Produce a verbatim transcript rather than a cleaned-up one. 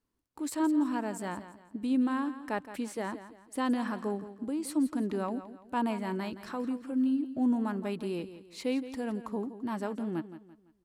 कुषाण महाराजा बीमा कादफीजआ जानो हागौ बै समखोन्दोआव बानायजानाय खाउरिफोरनि अनुमान बायदियै शैव धोरोमखौ नाजावदोंमोन।